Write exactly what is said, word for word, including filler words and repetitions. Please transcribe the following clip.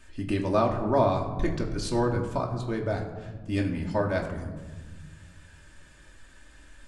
He gave a loud hurrah, picked up his sword, and fought his way back, the enemy hard after him.